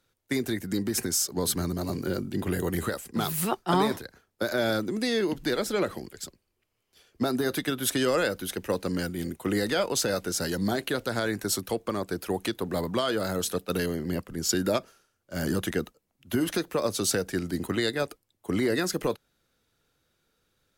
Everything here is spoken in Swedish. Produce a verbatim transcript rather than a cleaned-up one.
Det är inte riktigt din business vad som händer mellan eh, din kollega och din chef. Men, men det är inte det. Eh, det är upp deras relation liksom. Men det jag tycker att du ska göra är att du ska prata med din kollega och säga att det är så här, jag märker att det här inte är så toppen, att det är tråkigt och bla bla bla. Jag är här och stöttar dig och är med på din sida. Eh, jag tycker att du ska pra- alltså säga till din kollega att kollegan ska prata.